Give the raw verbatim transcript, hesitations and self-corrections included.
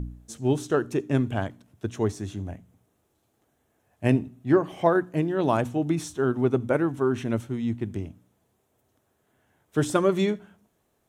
will start to impact the choices you make. And your heart and your life will be stirred with a better version of who you could be. For some of you,